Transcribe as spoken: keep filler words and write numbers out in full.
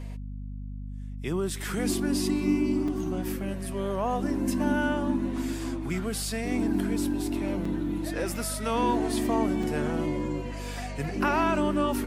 It was Christmas Eve, my friends were all in town. We were singing Christmas carols as the snow was falling down. And I don't know if